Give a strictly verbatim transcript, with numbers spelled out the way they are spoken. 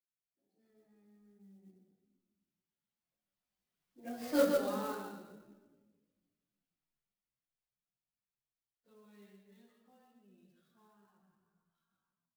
รู้สึกว่าตัวเองไม่ค่อยมีค่า